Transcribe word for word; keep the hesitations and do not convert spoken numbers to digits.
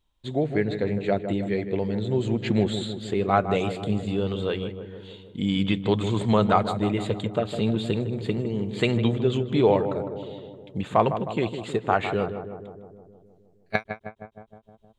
governos que a gente já teve aí, pelo menos nos últimos, sei lá, dez, quinze anos aí, e de todos os mandatos dele, esse aqui tá sendo, sem, sem, sem dúvidas, o pior, cara. Me fala um pouquinho aí o que que você tá achando.